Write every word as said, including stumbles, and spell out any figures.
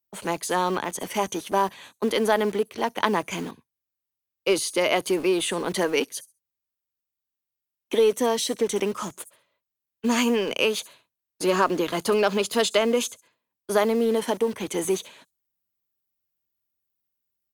Aufmerksam, als er fertig war, und in seinem Blick lag Anerkennung. »Ist der R T W schon unterwegs?« Greta schüttelte den Kopf. »Nein, ich... Sie haben die Rettung noch nicht verständigt?« Seine Miene verdunkelte sich